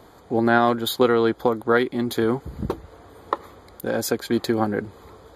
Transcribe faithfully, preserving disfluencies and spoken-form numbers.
will now just literally plug right into the S X V two hundred.